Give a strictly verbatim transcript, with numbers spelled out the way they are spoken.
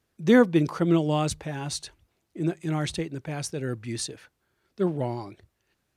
There have been criminal laws passed in the, in our state in the past that are abusive. They're wrong.